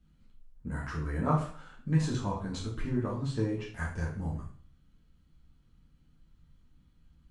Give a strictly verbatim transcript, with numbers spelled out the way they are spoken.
Naturally enough, Missus Hawkins appeared on the stage at that moment.